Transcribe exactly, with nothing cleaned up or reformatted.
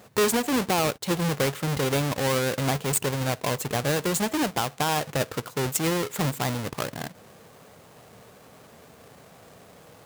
there's nothing about taking a break from dating, or in my case, giving it up altogether. There's nothing about that that precludes you from finding a partner.